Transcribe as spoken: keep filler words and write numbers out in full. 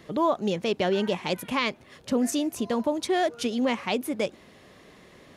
落免费表演给孩子看，重新启动风车，只因为孩子的